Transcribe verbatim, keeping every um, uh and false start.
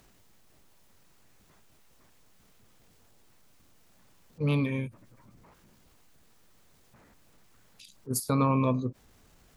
مين ايه؟ كريستيانو رونالدو.